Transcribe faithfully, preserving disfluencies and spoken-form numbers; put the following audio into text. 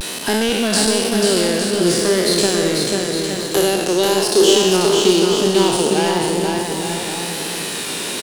I made myself familiar for the first time, but at the last it should not be a novel act.